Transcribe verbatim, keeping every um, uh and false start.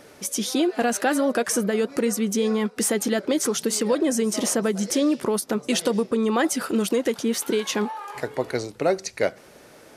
стихи, рассказывал, как создает произведения. Писатель отметил, что сегодня заинтересовать детей непросто, и чтобы понимать их, нужны такие встречи. Как показывает практика,